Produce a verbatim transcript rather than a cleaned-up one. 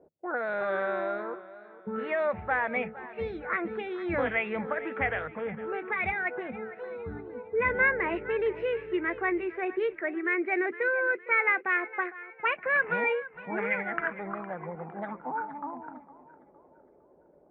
Io ho fame. Sì, anche io. Vorrei un po' di carote. Le carote, sì. La mamma è felicissima quando i suoi piccoli mangiano tutta la pappa. Ecco a voi.